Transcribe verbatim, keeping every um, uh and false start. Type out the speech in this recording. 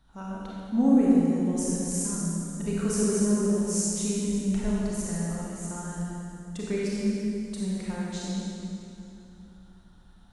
But more really there was her son, and because there was no one else, she was impelled to stand by his side, to greet him, to encourage him.